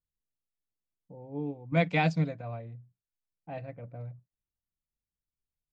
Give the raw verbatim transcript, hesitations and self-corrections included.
ओ मैं कैश में लेता भाई, ऐसा करता मैं।